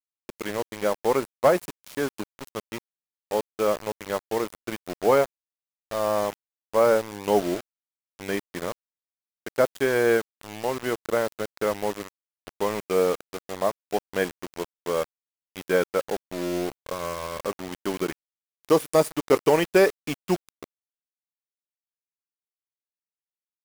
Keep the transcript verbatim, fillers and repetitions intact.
при Нотингъм Форест. двайсет и шест допуснати от Нотингъм Форест за три двубоя. А, това е много, наистина. Така че, може би в крайна сметка може спокойно да, да сме малко по-смели тук в а, идеята около ъгловите удари. Що се отнася до картоните, и тук